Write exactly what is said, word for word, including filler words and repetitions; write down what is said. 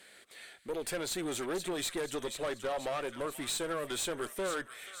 Middle Tennessee was originally scheduled to play Belmont at Murphy Center on December third.